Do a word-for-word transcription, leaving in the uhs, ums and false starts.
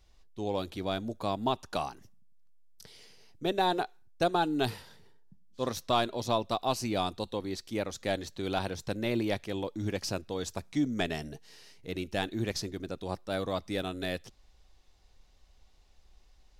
tuolloinkin vain mukaan matkaan. Mennään tämän torstain osalta asiaan. Toto viisi kierros käynnistyy lähdöstä neljä kello yhdeksäntoista kymmenen. Enintään yhdeksänkymmentätuhatta euroa tienanneet